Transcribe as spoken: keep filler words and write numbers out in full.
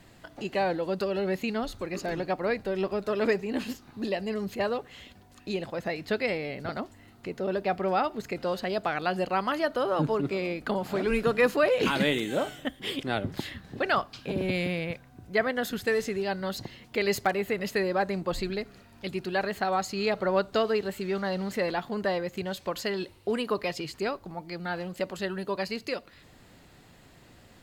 Y claro, luego todos los vecinos, porque sabes lo que aprobó, y todos, luego todos los vecinos le han denunciado y el juez ha dicho que no, no, que todo lo que ha aprobado, pues que todos haya pagar las derramas y a todo, porque como fue el único que fue... Haber ido, claro. Bueno, eh, llámenos ustedes y díganos qué les parece en este debate imposible. El titular rezaba así: aprobó todo y recibió una denuncia de la Junta de Vecinos por ser el único que asistió. ¿Como que una denuncia por ser el único que asistió?